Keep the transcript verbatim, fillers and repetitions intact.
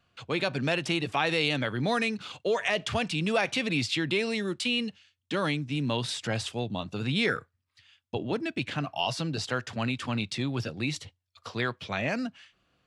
Wake up and meditate at five a.m. every morning, or add twenty new activities to your daily routine during the most stressful month of the year. But wouldn't it be kind of awesome to start twenty twenty-two with at least a clear plan?